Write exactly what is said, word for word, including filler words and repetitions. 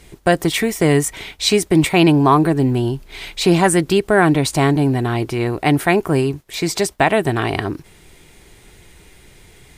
But the truth is, she's been training longer than me. She has a deeper understanding than I do, and frankly, she's just better than I am.